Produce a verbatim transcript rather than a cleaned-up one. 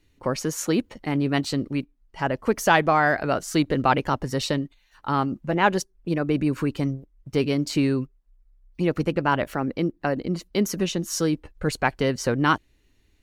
course, is sleep. And you mentioned we had a quick sidebar about sleep and body composition. Um, but now just, you know, maybe if we can dig into, you know, if we think about it from in, an in, insufficient sleep perspective, so not